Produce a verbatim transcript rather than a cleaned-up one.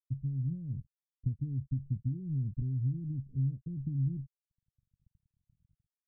Я знал, какое впечатление производит на эту будку.